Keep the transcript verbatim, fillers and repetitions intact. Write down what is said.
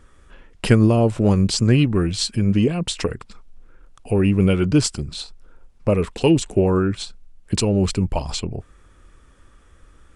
can love one's neighbors in the abstract, or even at a distance, but at close quarters, it's almost impossible.